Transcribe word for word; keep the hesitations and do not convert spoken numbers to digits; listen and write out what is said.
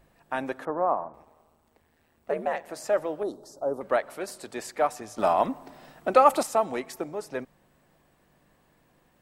and the Quran. They met for several weeks over breakfast to discuss Islam, and after some weeks the Muslim